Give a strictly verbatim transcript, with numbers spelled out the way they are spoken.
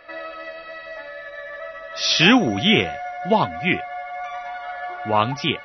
十五夜望月，王建。